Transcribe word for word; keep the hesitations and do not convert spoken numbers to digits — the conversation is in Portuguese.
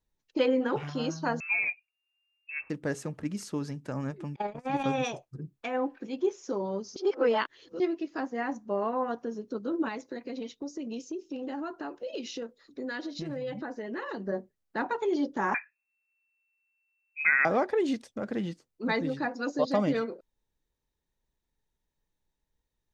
que ele não ah, quis fazer. Ele parece ser um preguiçoso, então, né? É, é um preguiçoso. Tive que fazer as botas e tudo mais para que a gente conseguisse, enfim, derrotar o bicho. Senão a gente uhum. não ia fazer nada. Dá para acreditar? Eu acredito, eu acredito. Eu Mas acredito. no caso você Totalmente. já viu.